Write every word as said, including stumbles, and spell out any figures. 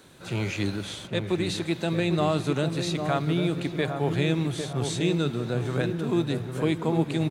atingidos. É por isso que também nós, durante esse caminho que percorremos no Sínodo da Juventude, foi como que um